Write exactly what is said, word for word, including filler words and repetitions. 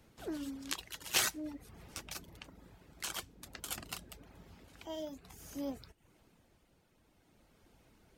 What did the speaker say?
H